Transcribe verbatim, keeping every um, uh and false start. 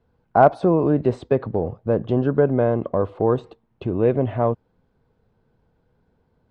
Absolutely despicable that gingerbread men are forced to live in houses